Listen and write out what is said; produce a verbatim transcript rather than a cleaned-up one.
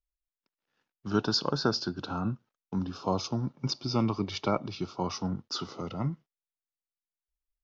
Wird das Äußerste getan, um die Forschung, insbesondere die staatliche Forschung, zu fördern?